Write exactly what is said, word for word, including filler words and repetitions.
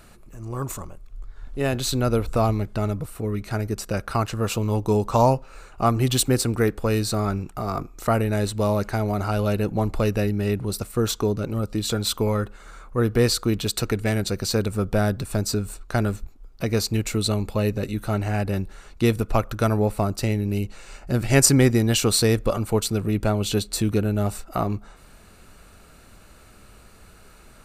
and learn from it. Yeah, just another thought on McDonough before we kind of get to that controversial no-goal call. Um, he just made some great plays on um, Friday night as well. I kind of want to highlight it. One play that he made was the first goal that Northeastern scored, where he basically just took advantage, like I said, of a bad defensive kind of, I guess, neutral zone play that UConn had and gave the puck to Gunnar Wolf-Fontaine. And, he, and Hansen made the initial save, but unfortunately the rebound was just too good enough. Um,